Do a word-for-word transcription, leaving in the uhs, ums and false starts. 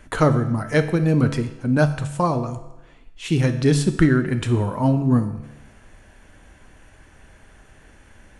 covered my equanimity enough to follow, she had disappeared into her own room.